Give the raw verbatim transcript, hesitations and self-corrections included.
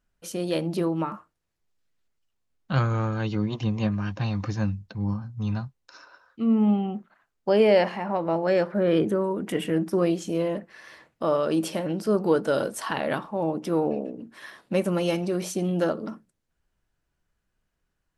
一些研究吗？呃，有一点点吧，但也不是很多。你呢？嗯，我也还好吧，我也会就只是做一些，呃，以前做过的菜，然后就没怎么研究新的了。